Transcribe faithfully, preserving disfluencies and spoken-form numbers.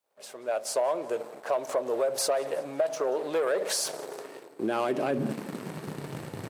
from that song that come from the website Metro Lyrics. Now, I, I